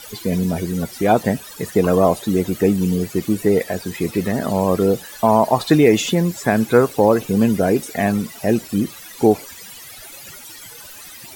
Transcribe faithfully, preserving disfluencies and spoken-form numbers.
इसमें यानी माहिर नफ्सियात हैं। इसके अलावा ऑस्ट्रेलिया की कई यूनिवर्सिटी से एसोसिएटेड हैं और Australia Asian centre for human rights and health की को